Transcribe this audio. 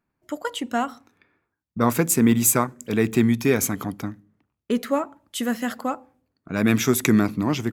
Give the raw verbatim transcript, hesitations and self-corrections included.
Pourquoi tu pars? Bah, en fait, c'est Mélissa. Elle a été mutée à Saint-Quentin. Et toi, tu vas faire quoi? La même chose que maintenant, je vais